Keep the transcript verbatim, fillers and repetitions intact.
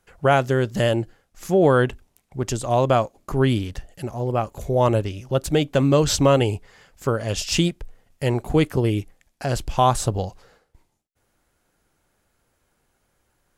rather than Ford, which is all about greed and all about quantity. Let's make the most money for as cheap and quickly as possible.